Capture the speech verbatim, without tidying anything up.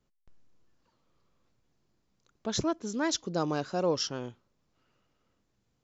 пошла ты знаешь куда моя хорошая